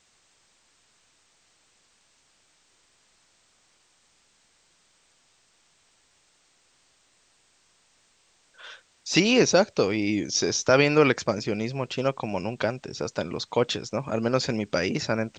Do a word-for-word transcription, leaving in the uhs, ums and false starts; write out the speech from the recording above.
Sí, exacto, y se está viendo el expansionismo chino como nunca antes, hasta en los coches, ¿no? Al menos en mi país han